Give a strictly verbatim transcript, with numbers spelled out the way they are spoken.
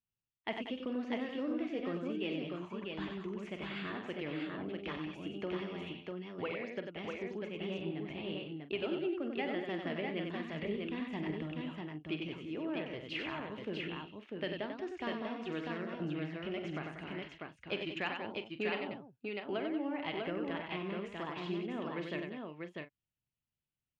Así que conocerás dónde se consigue el mejor pan dulce de Havre de cafecito Nelly. Where's the best dulcería in the Bay? Y dónde encontrar la salsa verde más rica en San Antonio. Because you're the travel foodie. The Delta Skylines Reserve American Express card. If you travel, if you travel, you know. Learn more at go dot amex slash you know reserve.